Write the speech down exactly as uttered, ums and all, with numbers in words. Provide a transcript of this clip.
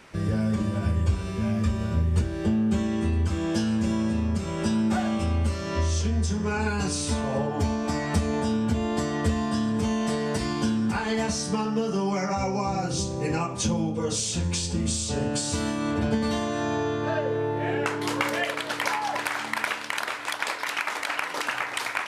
Into my soul, I asked my mother where I was in October sixty-six.